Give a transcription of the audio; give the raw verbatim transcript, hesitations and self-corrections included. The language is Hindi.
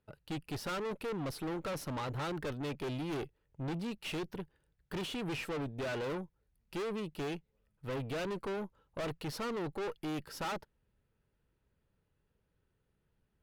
कि किसानों के मसलों का समाधान करने के लिए निजी क्षेत्र, कृषि विश्वविद्यालयों, केवीके, वैज्ञानिकों और किसानों को एक साथ